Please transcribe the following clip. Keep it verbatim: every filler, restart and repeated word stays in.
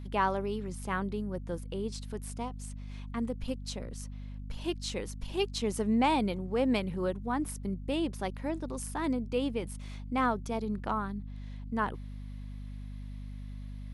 gallery resounding with those aged footsteps, and the pictures, pictures, pictures of men and women who had once been babes like her little son and David's, now dead and gone. Not